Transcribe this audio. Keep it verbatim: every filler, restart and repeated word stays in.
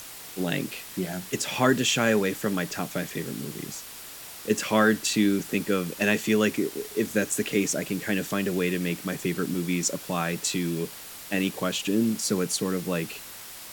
blank. Yeah. It's hard to shy away from my top five favorite movies. It's hard to think of, and I feel like if that's the case, I can kind of find a way to make my favorite movies apply to any question. So it's sort of like,